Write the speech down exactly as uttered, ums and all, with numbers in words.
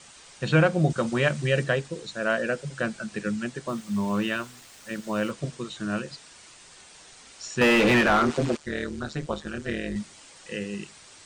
Eso era como que muy, muy arcaico, o sea, era, era como que an- anteriormente cuando no había eh, modelos computacionales, se generaban como que unas ecuaciones de, eh,